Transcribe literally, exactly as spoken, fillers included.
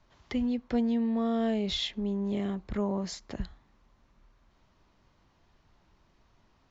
ты не понимаешь меня просто